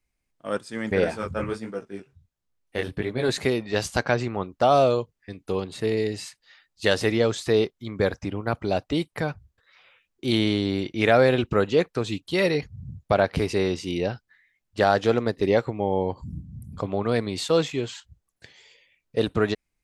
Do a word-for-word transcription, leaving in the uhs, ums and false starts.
A ver si me Vea, interesa tal vez invertir. el primero es que ya está casi montado, entonces ya sería usted invertir una platica y ir a ver el proyecto si quiere para que se decida. Ya yo lo metería como, como uno de mis socios. El proyecto